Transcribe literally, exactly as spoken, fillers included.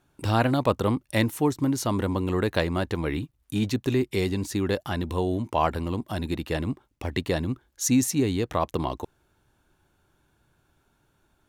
ധാരണാപത്രം എൻഫോഴ്സ്മെന്റ് സംരംഭങ്ങളുടെ കൈമാറ്റം വഴി ഈജിപ്തിലെ ഏജൻസിയുടെ അനുഭവവും പാഠങ്ങളും അനുകരിക്കാനും പഠിക്കാനും സിസിഐയെ പ്രാപ്തമാക്കും.